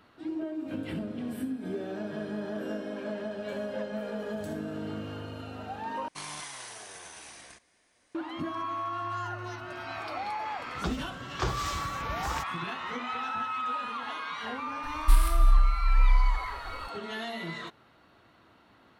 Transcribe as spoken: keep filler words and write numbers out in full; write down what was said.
มันเป็นคำสัญญาเป็นไง